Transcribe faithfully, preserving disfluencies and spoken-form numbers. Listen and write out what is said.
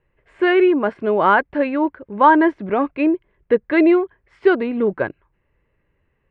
سٲری مصنوعات تھٲیِوکھ وانَس برٛونٛہہ کُن تہٕ کٕنِو سیوٚدُے لوٗکَن۔